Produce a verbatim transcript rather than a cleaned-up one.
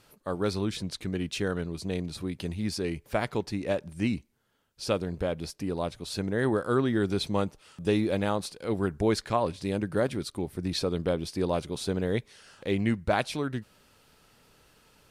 our resolutions committee chairman was named this week, and he's a faculty at the Southern Baptist Theological Seminary, where earlier this month they announced over at Boyce College, the undergraduate school for the Southern Baptist Theological Seminary, a new bachelor degree.